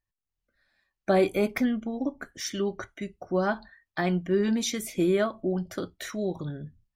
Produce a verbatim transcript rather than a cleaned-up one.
Bei Eggenburg schlug Bucquoy ein böhmisches Heer unter Thurn.